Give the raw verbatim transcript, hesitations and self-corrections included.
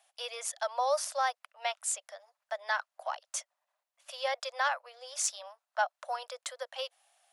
It is almost like Mexican, but not quite. Thea did not release him, but pointed to the paper.